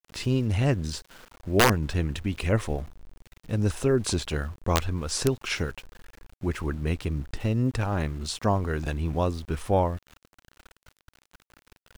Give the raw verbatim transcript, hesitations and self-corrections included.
fifteen heads warned him to be careful, and the third sister brought him a silk shirt, which would make him ten times stronger than he was before.